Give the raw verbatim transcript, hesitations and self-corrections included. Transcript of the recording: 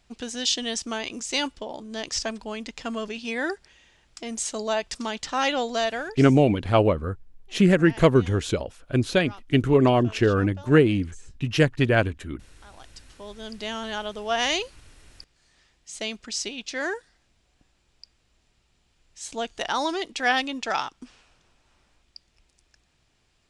position as my example. Next, I'm going to come over here and select my title letter. In a moment, however, she had recovered herself and sank into an armchair in a grave, dejected attitude. I like to pull them down out of the way. Same procedure. Select the element, drag and drop.